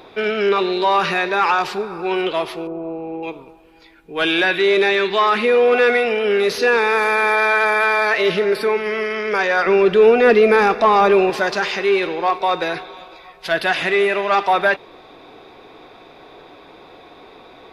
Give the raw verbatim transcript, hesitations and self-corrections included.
إن الله لعفو غفور. والذين يظاهرون من نسائهم ثم يعودون لما قالوا فتحرير رقبة فتحرير رقبة